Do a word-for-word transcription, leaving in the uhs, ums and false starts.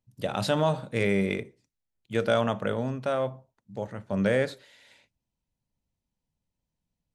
Ya hacemos, eh, yo te hago una pregunta, vos respondés.